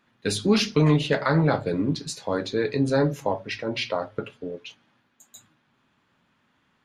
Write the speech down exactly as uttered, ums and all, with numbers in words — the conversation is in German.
Das ursprüngliche Anglerrind ist heute in seinem Fortbestand stark bedroht.